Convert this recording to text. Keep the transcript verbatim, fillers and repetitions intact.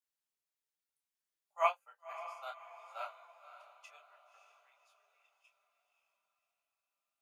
Crawford was the son of Luzano, two children from a previous relationship.